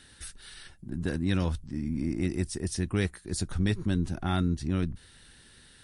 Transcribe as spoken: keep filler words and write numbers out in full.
you know, it's it's a great, it's a commitment, and you know.